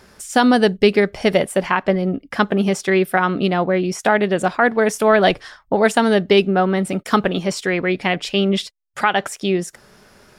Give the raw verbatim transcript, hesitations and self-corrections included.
some of the bigger pivots that happened in company history from, you know, where you started as a hardware store? Like, what were some of the big moments in company history where you kind of changed product S K Us?